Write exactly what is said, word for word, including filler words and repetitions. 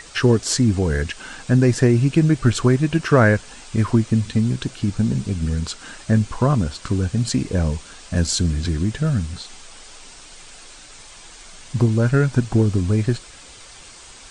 short sea voyage, and they say he can be persuaded to try it if we continue to keep him in ignorance and promise to let him see El as soon as he returns. The letter that bore the latest